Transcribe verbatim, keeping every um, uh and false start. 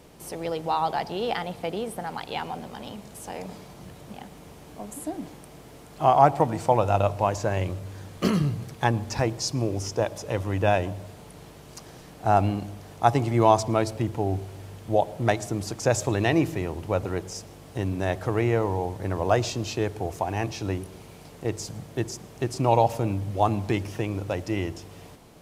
It's a really wild idea, and if it is, then I'm like, yeah, I'm on the money. So, yeah. Awesome. Uh, I'd probably follow that up by saying, and take small steps every day. Um, I think if you ask most people what makes them successful in any field, whether it's in their career or in a relationship or financially, it's, it's, it's not often one big thing that they did.